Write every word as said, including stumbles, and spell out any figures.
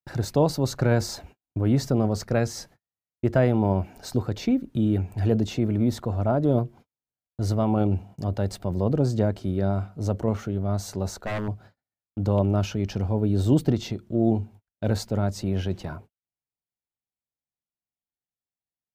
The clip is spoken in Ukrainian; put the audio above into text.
Христос Воскрес! Воістину Воскрес! Вітаємо слухачів і глядачів Львівського радіо. З вами отець Павло Дроздяк, і я запрошую вас ласкаво до нашої чергової зустрічі у ресторації життя.